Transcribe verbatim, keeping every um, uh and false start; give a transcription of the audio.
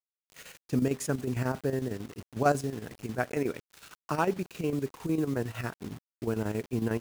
to make something happen, and it wasn't, and I came back. Anyway, I became the Queen of Manhattan when I in